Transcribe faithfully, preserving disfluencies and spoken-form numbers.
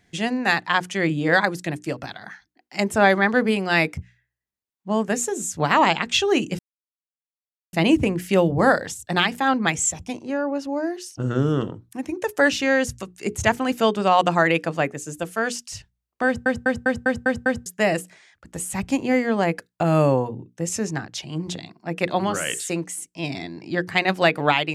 that after a year, I was going to feel better. And so I remember being like, well, this is, wow, I actually, if, if anything, feel worse. And I found my second year was worse. Oh. I think the first year is, it's definitely filled with all the heartache of like, this is the first birth, birth, birth, birth, birth, birth, birth, this. But the second year, you're like, oh, this is not changing. Like it almost right. sinks in. You're kind of like riding